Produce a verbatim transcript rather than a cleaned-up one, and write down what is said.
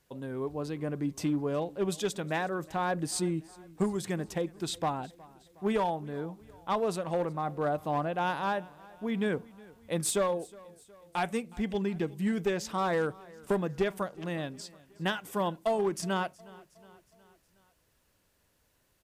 knew it wasn't going to be T. Will. It was just a matter of time to see who was going to take the spot. We all knew. I wasn't holding my breath on it. I, I we knew. And so I think people need to view this hire from a different lens, not from, oh, it's not